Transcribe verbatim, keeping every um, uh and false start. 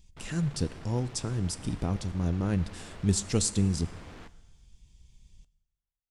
can't at all times keep out of my mind mistrusting's